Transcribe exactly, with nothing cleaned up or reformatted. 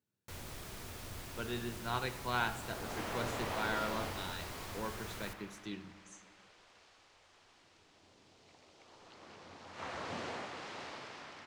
But it is not a class that was requested by our alumni or prospective students.